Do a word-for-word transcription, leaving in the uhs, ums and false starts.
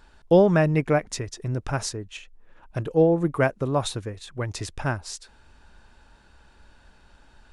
All men neglect it in the passage, and all regret the loss of it when 'tis past.